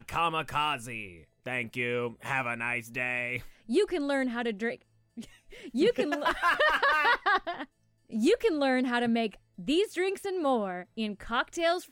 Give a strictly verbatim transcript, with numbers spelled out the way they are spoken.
kamikaze. Thank you. Have a nice day. You can learn how to drink. You can. You can learn how to make these drinks and more in Cocktails